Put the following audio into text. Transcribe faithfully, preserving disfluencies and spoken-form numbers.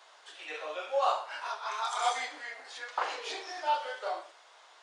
Qui est comme moi. Ah, ah, ah oui, oui, monsieur. J'ai des là dedans.